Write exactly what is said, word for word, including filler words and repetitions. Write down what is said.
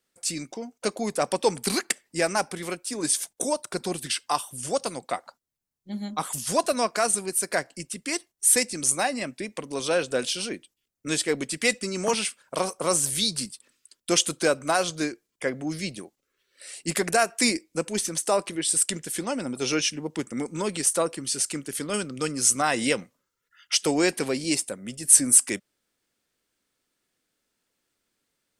картинку какую-то, а потом дрык, и она превратилась в код, который ты говоришь, ах, вот оно как. Угу. Ах, вот оно оказывается как. И теперь с этим знанием ты продолжаешь дальше жить. То есть, как бы, теперь ты не можешь раз- развидеть то, что ты однажды, как бы, увидел. И когда ты, допустим, сталкиваешься с каким-то феноменом, это же очень любопытно, мы многие сталкиваемся с каким-то феноменом, но не знаем, что у этого есть там медицинское